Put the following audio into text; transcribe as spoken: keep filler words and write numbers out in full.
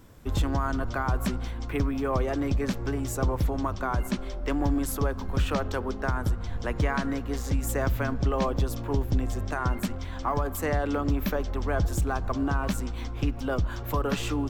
Chimwanakazi period ya niggas bleed abafumakazi demumisweko kushota butanzi like ya niggas is self-employed just proof needs a tanzi I would say a long effect the rap just like I'm Nazi Hitler photo shoot